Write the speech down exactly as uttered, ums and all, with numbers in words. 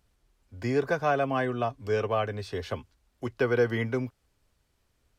ദീർഘകാലമായുള്ള വേർപാടിന് ശേഷം ഉറ്റവരെ വീണ്ടും